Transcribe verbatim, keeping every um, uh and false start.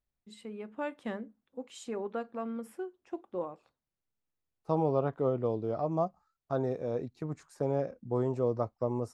bir şey yaparken o kişiye odaklanması çok doğal. Tam olarak öyle oluyor ama hani e, iki buçuk sene boyunca odaklanması